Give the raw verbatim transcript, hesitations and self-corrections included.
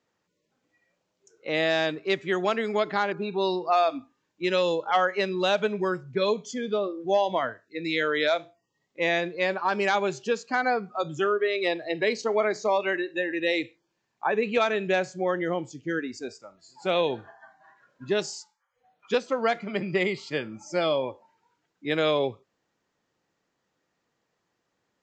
And if you're wondering what kind of people, um, you know, are in Leavenworth, go to the Walmart in the area. And, and I mean, I was just kind of observing, and, and based on what I saw there, there today, I think you ought to invest more in your home security systems. So just, just a recommendation. So, you know,